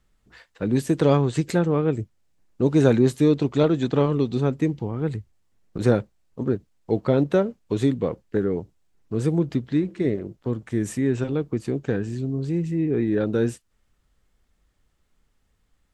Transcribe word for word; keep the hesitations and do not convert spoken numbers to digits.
¿Salió este trabajo? Sí, claro, hágale. No, que salió este otro, claro, yo trabajo los dos al tiempo, hágale. O sea, hombre, o canta o silba, pero no se multiplique, porque sí, esa es la cuestión que a veces uno sí, sí, y anda es